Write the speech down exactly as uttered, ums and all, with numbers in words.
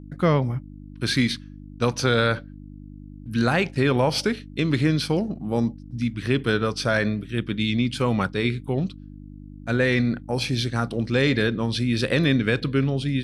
komen. Precies. Dat uh, lijkt heel lastig in beginsel. Want die begrippen, dat zijn begrippen die je niet zomaar tegenkomt. Alleen als je ze gaat ontleden, dan zie je ze en in de wettenbundel zie je